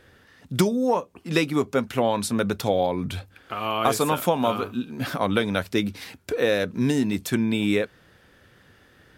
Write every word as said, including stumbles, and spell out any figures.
Då lägger vi upp en plan som är betald. Ah, alltså någon form av ja. Ja, lögnaktig eh, miniturné.